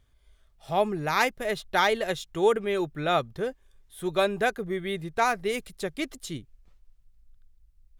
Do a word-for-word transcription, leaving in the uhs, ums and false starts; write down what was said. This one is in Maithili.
हम लाइफस्टाइल स्टोरमे उपलब्ध सुगन्धक विविधता देखि चकित छी।